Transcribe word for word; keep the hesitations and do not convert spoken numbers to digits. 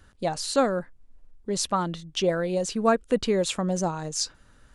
"Yes, sir," responded Jerry as he wiped the tears from his eyes.